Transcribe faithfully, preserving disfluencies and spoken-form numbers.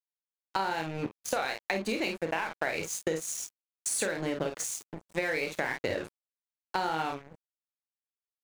Um, so I, I do think for that price, this certainly looks very attractive. Um,